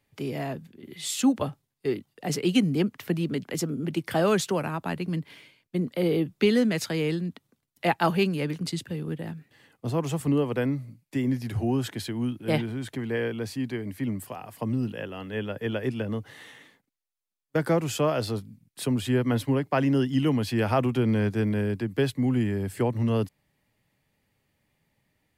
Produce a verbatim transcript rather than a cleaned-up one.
det er super, øh, altså ikke nemt, fordi men, altså, det kræver et stort arbejde, ikke? men, men øh, billedmaterialen er afhængig af, hvilken tidsperiode det er. Og så har du så fundet ud af, hvordan det inde i dit hoved skal se ud. Ja. Skal vi lade, lad os sige, det er en film fra, fra middelalderen eller, eller et eller andet. Hvad gør du så? Altså, som du siger, man smutter ikke bare lige ned i Illum og siger, har du den, den, den bedst mulige fjorten hundrede?